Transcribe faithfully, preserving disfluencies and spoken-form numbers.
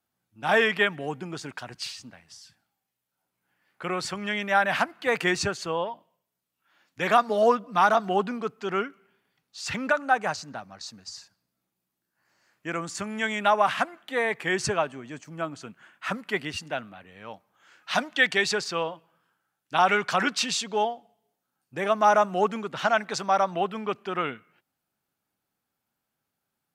나에게 모든 것을 가르치신다 했어요. 그리고 성령이 내 안에 함께 계셔서 내가 말한 모든 것들을 생각나게 하신다 말씀했어요. 여러분, 성령이 나와 함께 계셔가지고, 이제 중요한 것은 함께 계신다는 말이에요. 함께 계셔서 나를 가르치시고 내가 말한 모든 것들, 하나님께서 말한 모든 것들을